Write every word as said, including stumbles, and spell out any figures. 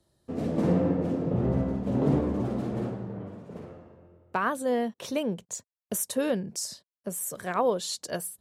Basel klingt, es tönt, es rauscht, es